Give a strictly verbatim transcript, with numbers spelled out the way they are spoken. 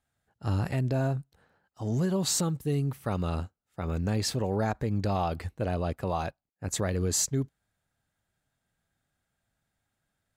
Uh, and uh, a little something from a from a nice little rapping dog that I like a lot. That's right, it was Snoop